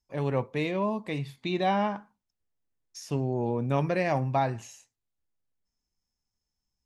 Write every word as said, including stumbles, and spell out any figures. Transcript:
europeo que inspira su nombre a un vals.